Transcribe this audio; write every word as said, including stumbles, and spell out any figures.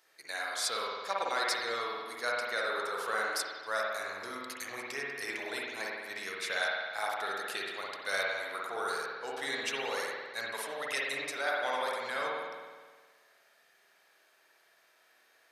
Now, so a couple nights ago, we got together with our friends Brett and Luke, and we did a late night video chat after the kids went to bed and we recorded it. Hope you enjoy. And before we get into that, I want to let you know